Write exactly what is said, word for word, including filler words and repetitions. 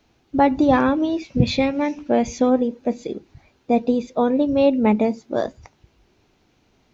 But the army's measurements were so repressive that this only made matters worse.